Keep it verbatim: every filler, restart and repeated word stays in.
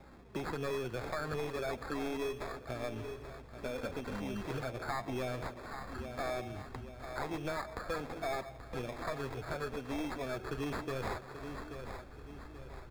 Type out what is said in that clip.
Be familiar with the harmony that I created, um, that I think a few of you have a copy of. Um, I did not print up, you know, hundreds and hundreds of these when I produced this.